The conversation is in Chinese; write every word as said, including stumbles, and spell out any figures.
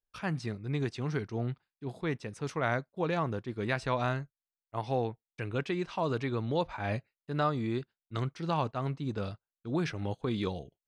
汉井的那个井水中就会检测出来过量的这个亚硝胺，然后整个这一套的这个摸排相当于能知道当地的为什么会有